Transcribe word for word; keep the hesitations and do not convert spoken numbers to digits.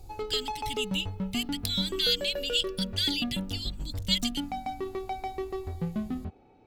कनक खरीदी ते दुकानदार ने मिगी अद्धा लीटर घ्यो मुफ्तै च दित्ता।